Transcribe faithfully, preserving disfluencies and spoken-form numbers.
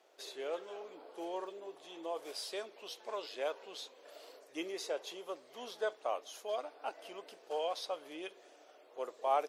Esse ano, em torno de novecentos projetos de iniciativa dos deputados, fora aquilo que possa vir por parte